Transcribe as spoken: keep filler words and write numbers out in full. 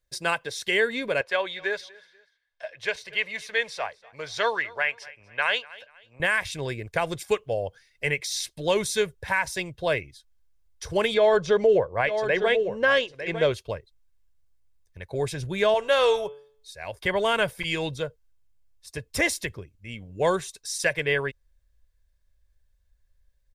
It's not to scare you, but I tell you this uh, just to give you some insight. Missouri ranks ninth nationally in college football in explosive passing plays. twenty yards or more, right? So they rank more, ninth right? so they in rank- those plays. And, of course, as we all know, South Carolina fields statistically the worst secondary.